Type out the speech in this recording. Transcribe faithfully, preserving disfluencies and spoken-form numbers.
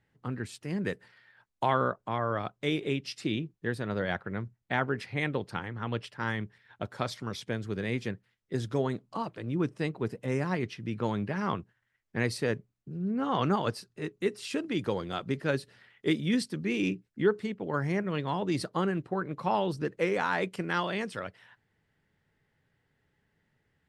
understand it. Our, our uh, A H T, there's another acronym, average handle time, how much time a customer spends with an agent, is going up. And you would think with A I, it should be going down. And I said, no, no, it's it, it should be going up, because it used to be your people were handling all these unimportant calls that A I can now answer. Like,